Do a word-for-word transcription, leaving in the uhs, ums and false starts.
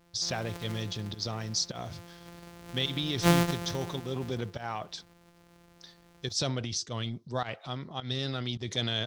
static image and design stuff. Maybe if you could talk a little bit about if somebody's going, right, I'm I'm in, I'm either gonna